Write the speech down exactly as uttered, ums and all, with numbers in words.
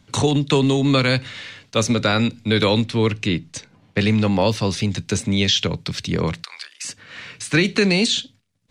Kontonummern, dass man dann nicht Antwort gibt. Weil im Normalfall findet das nie statt auf diese Art und Weise. Das Dritte ist,